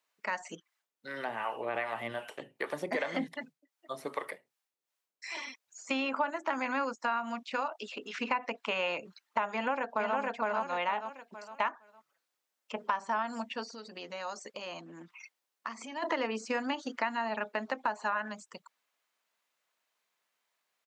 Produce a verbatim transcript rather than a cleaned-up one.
Casi. No, güera, imagínate. Yo pensé que era mexicano, no sé por qué. Sí, Juanes también me gustaba mucho y, y fíjate que también lo recuerdo, lo recuerdo cuando era chiquita, que pasaban muchos sus videos en así en la televisión mexicana, de repente pasaban este